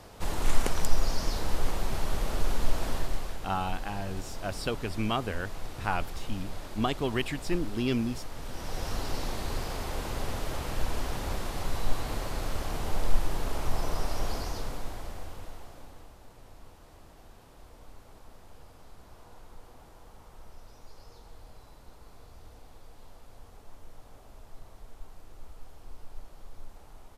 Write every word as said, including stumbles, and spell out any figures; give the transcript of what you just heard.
Uh, as Ahsoka's mother, Pav T. Michael Richardson, Liam Neeson.